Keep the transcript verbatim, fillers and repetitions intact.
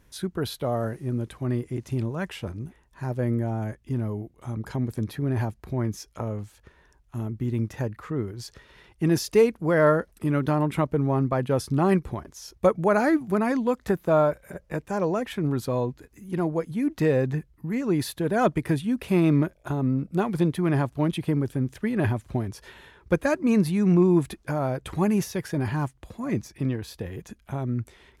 superstar in the twenty eighteen election, having, uh, you know, um, come within two and a half points of um, beating Ted Cruz, in a state where, you know, Donald Trump had won by just nine points. But what I when I looked at the at that election result, you know, what you did really stood out because you came um, not within two and a half points, you came within three and a half points. But that means you moved uh, twenty-six and a half points in your state. Um,